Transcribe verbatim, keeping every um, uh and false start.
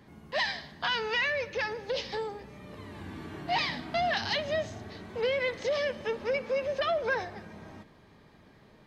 I'm very confused. I just need a chance to think things over.